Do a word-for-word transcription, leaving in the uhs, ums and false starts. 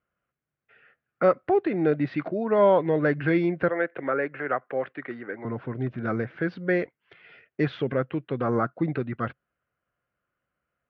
Eh, Putin di sicuro non legge internet, ma legge i rapporti che gli vengono forniti dall'F S B e soprattutto dal quinto dipartimento